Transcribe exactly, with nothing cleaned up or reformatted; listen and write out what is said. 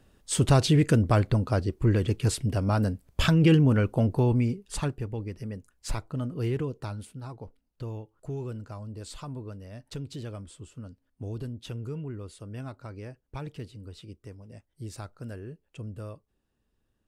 수사지휘권 발동까지 불러일으켰습니다만은 판결문을 꼼꼼히 살펴보게 되면 사건은 의외로 단순하고 또 구억 원 가운데 삼억 원의 정치자금 수수는 모든 증거물로서 명확하게 밝혀진 것이기 때문에 이 사건을 좀 더